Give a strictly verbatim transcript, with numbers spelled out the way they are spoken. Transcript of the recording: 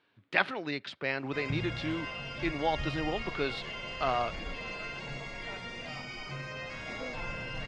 definitely expand where they needed to in Walt Disney World because uh,